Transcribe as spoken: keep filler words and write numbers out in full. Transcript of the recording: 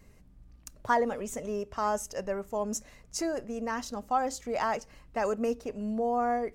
Parliament recently passed the reforms to the National Forestry Act that would make it more